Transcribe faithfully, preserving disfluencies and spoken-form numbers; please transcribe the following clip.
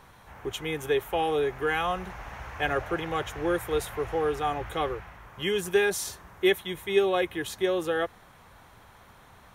which means they fall to the ground and are pretty much worthless for horizontal cover. Use this if you feel like your skills are up